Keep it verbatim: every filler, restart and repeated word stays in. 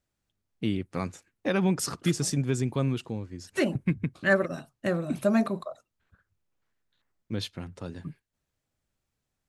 E pronto. Era bom que se repetisse assim de vez em quando, mas com aviso. Sim, é verdade, é verdade, também concordo. Mas pronto, olha.